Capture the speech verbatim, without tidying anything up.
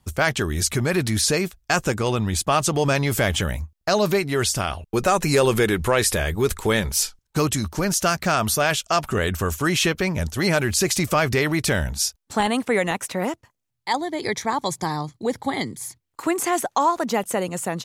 The factory is committed to safe, ethical, and responsible manufacturing. Elevate your style without the elevated price tag with Quince. Go to quince.com slash upgrade for free shipping and three sixty-five day returns. Planning for your next trip? Elevate your travel style with Quince. Quince has all the jet-setting essentials